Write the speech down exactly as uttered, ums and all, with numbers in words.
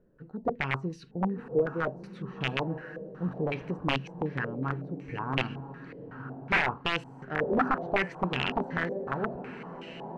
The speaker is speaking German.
eine gute Basis, um vorwärts zu schauen und vielleicht das nächste Jahr mal zu planen. Ja, das äh, umsatzstärkste Jahr, das heißt auch,